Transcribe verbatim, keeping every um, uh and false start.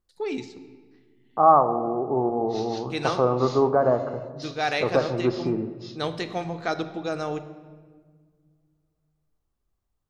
com isso. Ah, o, o... Que tá não, falando do Gareca. Do Gareca não ter, não ter convocado o Puga na última.